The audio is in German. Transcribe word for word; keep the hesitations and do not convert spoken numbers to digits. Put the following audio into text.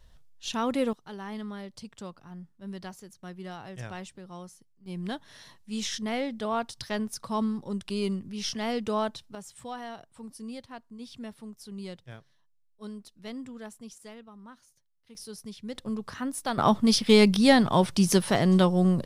Schau dir doch alleine mal TikTok an, wenn wir das jetzt mal wieder als ja. Beispiel rausnehmen, ne? Wie schnell dort Trends kommen und gehen, wie schnell dort, was vorher funktioniert hat, nicht mehr funktioniert. Ja. Und wenn du das nicht selber machst, kriegst du es nicht mit und du kannst dann auch nicht reagieren auf diese Veränderungen